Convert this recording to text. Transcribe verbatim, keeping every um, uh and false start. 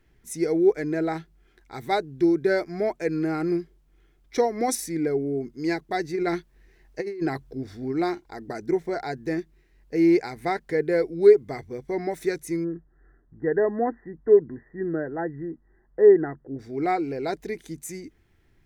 si ewo ene la, àva do ɖe mɔ enea nu. Tsɔ mɔ si le wò mia kpa dzi la, eye nàku ʋu la agbadroƒe ade, eye àva ke ɖe Woebaʋe ƒe mɔfiati ŋu. Dze ɖe mɔ si to ɖusime la dzi, eye nàku ʋu la le latrikiti